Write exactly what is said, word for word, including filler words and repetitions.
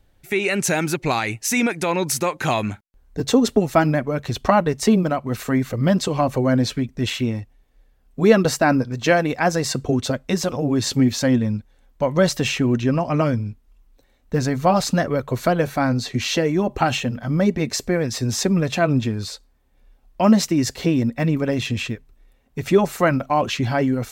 Fee and terms apply. See mcdonalds dot com. The TalkSport Fan Network is proudly teaming up with Free for Mental Health Awareness Week this year. We understand that the journey as a supporter isn't always smooth sailing, but rest assured you're not alone. There's a vast network of fellow fans who share your passion and may be experiencing similar challenges. Honesty is key in any relationship. If your friend asks you how you are